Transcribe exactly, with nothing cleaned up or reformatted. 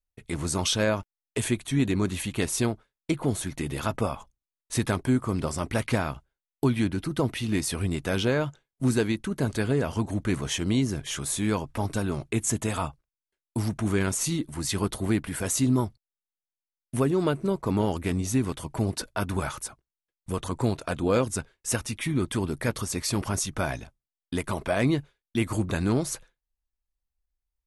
et vos enchères, effectuez des modifications et consultez des rapports. C'est un peu comme dans un placard. Au lieu de tout empiler sur une étagère, vous avez tout intérêt à regrouper vos chemises, chaussures, pantalons, et cetera. Vous pouvez ainsi vous y retrouver plus facilement. Voyons maintenant comment organiser votre compte AdWords. Votre compte AdWords s'articule autour de quatre sections principales. Les campagnes, les groupes d'annonces,